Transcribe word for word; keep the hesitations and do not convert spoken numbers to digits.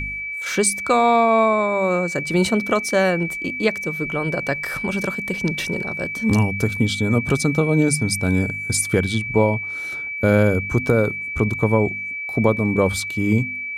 Wszystko za dziewięćdziesiąt procent? I jak to wygląda tak, może trochę technicznie nawet? No, technicznie. No, procentowo nie jestem w stanie stwierdzić, bo e, płytę produkował Kuba Dąbrowski,